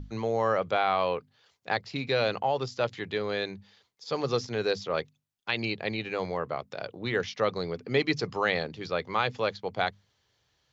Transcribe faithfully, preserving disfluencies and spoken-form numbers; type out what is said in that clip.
more about Actiga and all the stuff you're doing. Someone's listening to this, they're like, I need I need to know more about that. We are struggling with, maybe it's a brand who's like, my flexible pack